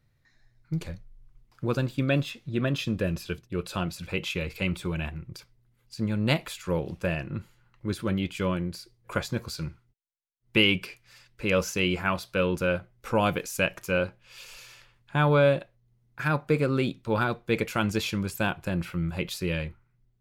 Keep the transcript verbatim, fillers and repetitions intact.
Okay. Well, then you mentioned you mentioned then sort of your time sort of H C A came to an end. So in your next role then was when you joined Crest Nicholson, big P L C house builder, private sector. How uh, how big a leap or how big a transition was that then from H C A?